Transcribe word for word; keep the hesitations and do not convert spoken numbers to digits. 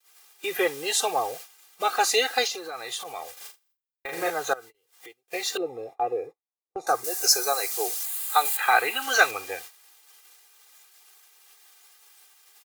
इभेन्टनि समाव माखासे खायसो जानाय समाव मेनेजारनि बेनिफ्राय सोलोंनो आरो फोसाबनो गोसो जानायखौ आं थारैनो मोजां मोनदों।